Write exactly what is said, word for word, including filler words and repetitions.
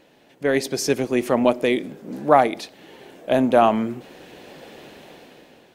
very specifically from what they write. And um,